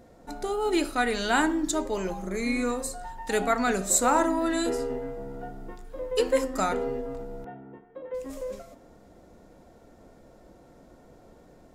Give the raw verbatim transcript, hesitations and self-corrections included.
Todo viajar en lancha por los ríos, treparme a los árboles y pescar.